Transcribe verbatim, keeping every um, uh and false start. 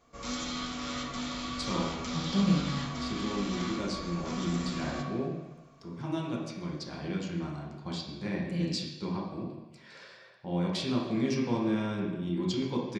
어떤 게 있나요? 지금 우리가 지금 어디 있는지를 알고 또 현황 같은 걸 이제 알려줄 만한 것인데 네. 예측도 하고 어, 역시나 공유주거는 이 요즘 것들